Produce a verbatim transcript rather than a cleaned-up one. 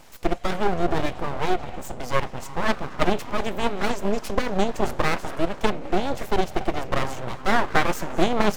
Se ele está reunido ali com o Raven, com o Sub-Zero e com o Scorpion, a gente pode ver mais nitidamente os braços dele, que é bem diferente daqueles braços de metal, parece bem mais